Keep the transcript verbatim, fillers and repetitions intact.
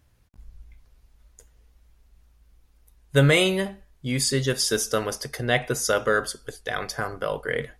The main usage of system was to connect the suburbs with downtown Belgrade.